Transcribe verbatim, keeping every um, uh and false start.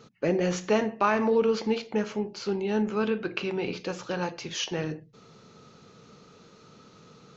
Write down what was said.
Wenn der Standby-Modus nicht mehr funktionieren würde, bekäme ich das relativ schnell.